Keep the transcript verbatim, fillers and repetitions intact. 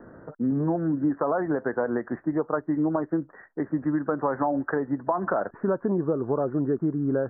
Nu, din salariile pe care le câștigă, practic nu mai sunt exigibili pentru a-și lua un credit bancar. Și la ce nivel vor ajunge chiriile?